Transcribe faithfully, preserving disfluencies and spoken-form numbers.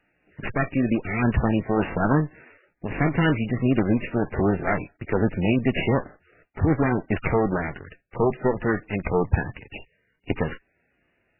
expect you to be on twenty-four seven. Well, sometimes you just need to reach for a Coors Light because it's made to chill. Coors Light is cold lagered, cold filtered, and cold packaged. It's as